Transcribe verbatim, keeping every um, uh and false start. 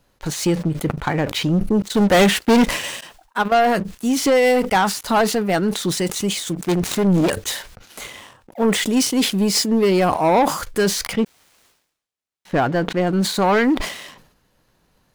passiert mit den Palatschinken zum Beispiel. Aber diese Gasthäuser werden zusätzlich subventioniert. Und schließlich wissen wir ja auch, dass Kritiker gefördert werden sollen.